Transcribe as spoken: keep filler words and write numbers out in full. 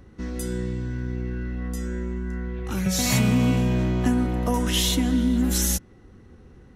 I see an ocean of